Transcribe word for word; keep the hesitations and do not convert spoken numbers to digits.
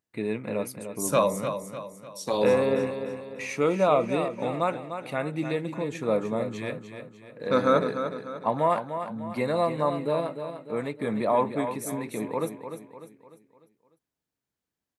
Ederim Erasmus Sağ ol. programı. Sağ ol abi. Eee, şöyle abi, onlar kendi dillerini konuşuyorlar bence. Hı hı. Eee, ama genel anlamda örnek veriyorum bir Avrupa ülkesindeki orası